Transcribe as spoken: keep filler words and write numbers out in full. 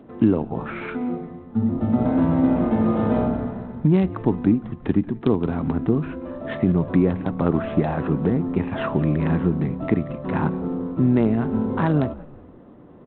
λόγος. Μια εκπομπή του τρίτου προγράμματος, στην οποία θα παρουσιάζονται και θα σχολιάζονται κριτικά νέα αλλά